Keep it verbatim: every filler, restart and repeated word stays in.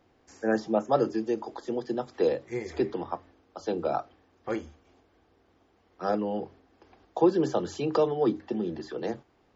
お願いします。まだ全然告知もしてなくて、えー、チケットも発表ませんが、はい。あの、小泉さんの新刊ももう行ってもいいんですよね。